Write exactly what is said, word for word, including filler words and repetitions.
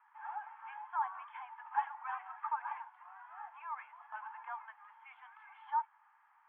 This site became the battleground for protesters, furious over the government's decision to shut